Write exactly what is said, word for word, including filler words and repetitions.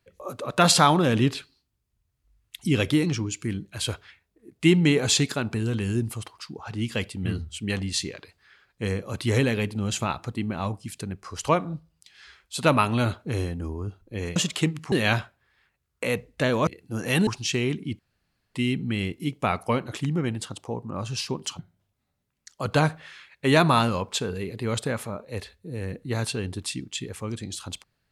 Og, og der savner jeg lidt i regeringsudspil. Altså, det med at sikre en bedre ladeinfrastruktur har de ikke rigtig med, mm. som jeg lige ser det. Øh, og de har heller ikke rigtig noget svar på det med afgifterne på strømmen. Så der mangler øh, noget. Øh, også et kæmpe punkt er, at der er jo også noget andet potentiale i det med ikke bare grøn og klimavenlig transport, men også sund transport. Og der er jeg meget optaget af, og det er også derfor, at øh, jeg har taget initiativ til, at Folketingets transport